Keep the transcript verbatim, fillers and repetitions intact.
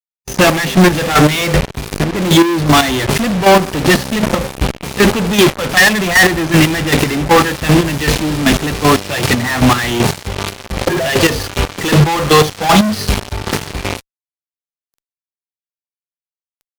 The measurements that are made. I'm going to use my uh, clipboard to just clip up. There could be, if I already had it as an image, I could import it. So I'm going to just use my clipboard so I can have my, I just clipboard those points.